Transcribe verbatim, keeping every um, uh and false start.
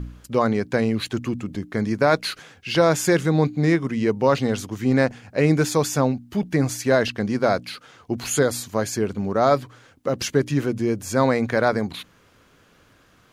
Macedónia têm o estatuto de candidatos, já a Sérvia-Montenegro e a Bósnia-Herzegovina ainda só são potenciais candidatos. O processo vai ser demorado, a perspectiva de adesão é encarada em Bruxelas.